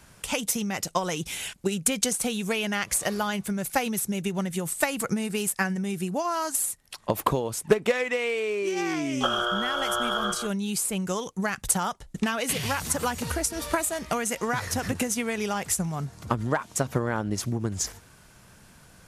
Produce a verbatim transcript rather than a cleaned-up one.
Katie met Ollie. We did just hear you reenact a line from a famous movie, one of your favourite movies, and the movie was... Of course, The Goonies! Yay! Now let's move on to your new single, Wrapped Up. Now, is it wrapped up like a Christmas present, or is it wrapped up because you really like someone? I'm wrapped up around this woman's